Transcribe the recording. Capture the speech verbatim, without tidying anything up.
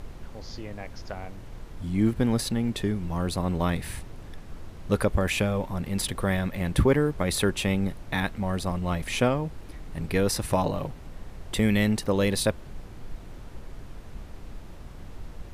We'll see you next time. You've been listening to Mars on Life. Look up our show on Instagram and Twitter by searching at Mars on Life Show and give us a follow. Tune in to the latest episode.